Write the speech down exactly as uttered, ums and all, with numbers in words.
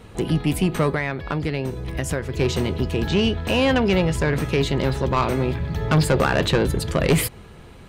The E P T program, I'm getting a certification in E K G and I'm getting a certification in phlebotomy. I'm so glad I chose this place.